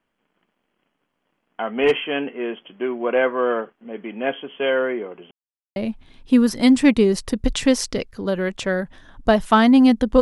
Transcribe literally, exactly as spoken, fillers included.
Our mission is to do whatever may be necessary or desired. He was introduced to patristic literature by finding at the book